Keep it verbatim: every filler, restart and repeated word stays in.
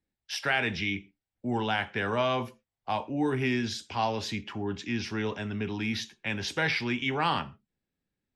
strategy or lack thereof, uh, or his policy towards Israel and the Middle East, and especially Iran.